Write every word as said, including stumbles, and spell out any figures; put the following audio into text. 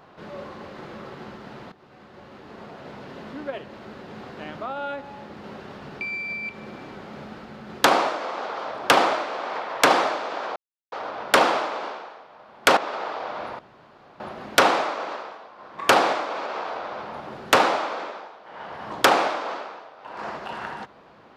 You're ready. Stand by.